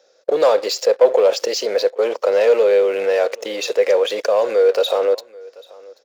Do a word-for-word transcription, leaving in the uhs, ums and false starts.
Kunagiste pagulaste esimese põlvkonna elujõuline ja aktiivse tegevuse iga on mööda saanud.